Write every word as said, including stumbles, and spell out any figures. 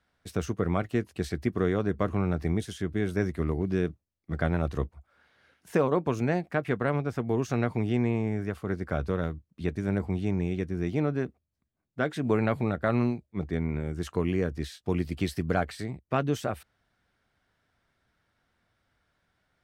στα σούπερ μάρκετ και σε τι προϊόντα υπάρχουν ανατιμήσεις οι οποίες δεν δικαιολογούνται με κανένα τρόπο. Θεωρώ πως ναι, κάποια πράγματα θα μπορούσαν να έχουν γίνει διαφορετικά. Τώρα, γιατί δεν έχουν γίνει ή γιατί δεν γίνονται, εντάξει, μπορεί να έχουν να κάνουν με την δυσκολία της πολιτικής στην πράξη. Πάντως,